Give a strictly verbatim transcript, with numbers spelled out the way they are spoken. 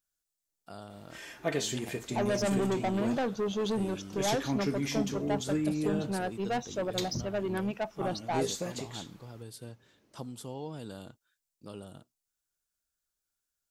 Uh, I guess for your fifteen el desenvolupament dels usos industrials no pot comportar afectacions negatives sobre la seva dinàmica forestal. Có hai bê xê thông số hay là gọi là